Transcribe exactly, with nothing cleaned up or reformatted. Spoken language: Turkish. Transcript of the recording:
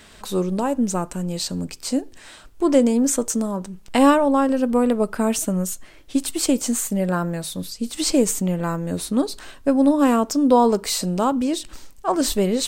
zorundaydım zaten yaşamak için. Bu deneyimi satın aldım. Eğer olaylara böyle bakarsanız hiçbir şey için sinirlenmiyorsunuz. Hiçbir şeye sinirlenmiyorsunuz ve bunu hayatın doğal akışında bir alışveriş,